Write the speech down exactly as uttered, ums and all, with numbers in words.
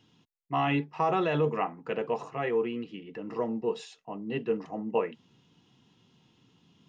Mae paralelogram gydag ochrau o'r un hyd yn rhombws, ond nid yn rhomboid.